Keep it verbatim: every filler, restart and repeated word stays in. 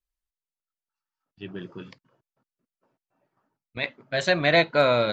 जी बिल्कुल। मैं वैसे मेरे एक